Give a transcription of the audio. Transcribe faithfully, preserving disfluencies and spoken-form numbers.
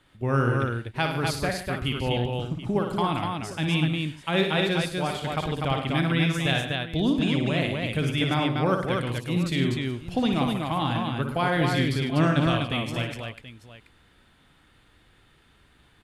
word, have respect for people who are con artists. I mean, I, I just watched a couple of documentaries that, that blew me away because the amount of work that goes into pulling off a con requires you to learn about things like